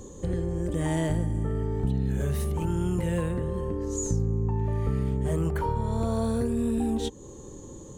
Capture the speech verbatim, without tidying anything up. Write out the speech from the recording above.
At her fingers and conjured